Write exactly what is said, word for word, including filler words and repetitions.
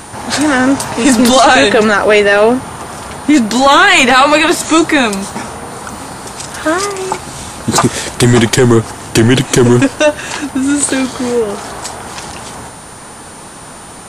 Yeah, he's blind. Spook him that way, though. He's blind. How am I gonna spook him? Hi. Give me the camera. Give me the camera. This is so cool.